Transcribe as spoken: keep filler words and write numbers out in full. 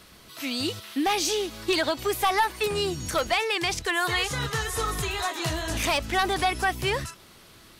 Puis, magie! Il repousse à l'infini! Trop belles les mèches colorées! Tes cheveux sont si radieux! Crée plein de belles coiffures!